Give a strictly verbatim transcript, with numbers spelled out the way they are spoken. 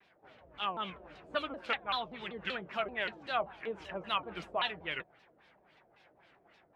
Um, some of the technology when you're doing cutting edge stuff is, has not been decided yet.